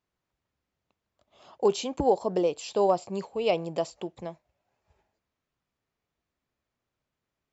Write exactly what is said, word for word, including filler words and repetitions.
очень плохо блядь что у вас нихуя не доступно